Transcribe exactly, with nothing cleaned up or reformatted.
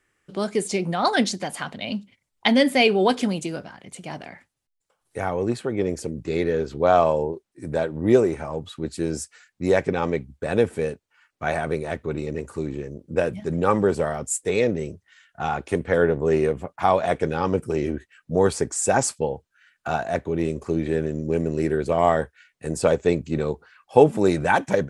The book is to acknowledge that that's happening and then say, well, what can we do about it together? Yeah, well, at least we're getting some data as well that really helps, which is the economic benefit by having equity and inclusion, that yeah. the numbers are outstanding uh, comparatively of how economically more successful uh, equity, inclusion, and women leaders are. And so I think, you know, hopefully that type